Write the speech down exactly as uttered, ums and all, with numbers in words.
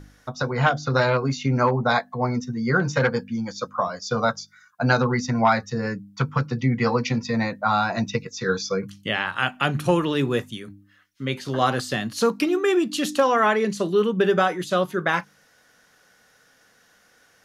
that we have, so that at least you know that going into the year instead of it being a surprise. So that's another reason why to to put the due diligence in it uh, and take it seriously. Yeah, I, I'm totally with you. Makes a lot of sense. So can you maybe just tell our audience a little bit about yourself, your background?